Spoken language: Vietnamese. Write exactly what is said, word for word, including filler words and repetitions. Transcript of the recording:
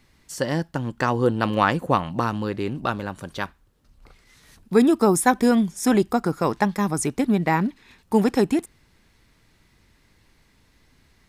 sẽ tăng cao hơn năm ngoái khoảng ba mươi đến ba mươi lăm phần trăm. Với nhu cầu giao thương, du lịch qua cửa khẩu tăng cao vào dịp Tết Nguyên đán, cùng với thời tiết